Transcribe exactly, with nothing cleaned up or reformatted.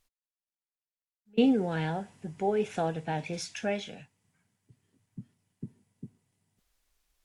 Meanwhile, the boy thought about his treasure.